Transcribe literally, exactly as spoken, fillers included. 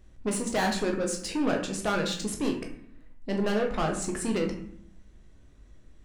Missus Dashwood was too much astonished to speak, and another pause succeeded.